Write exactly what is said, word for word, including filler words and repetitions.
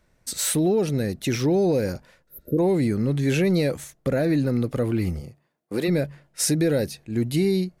Сложное, тяжелое, кровью, но движение в правильном направлении. Время собирать людей,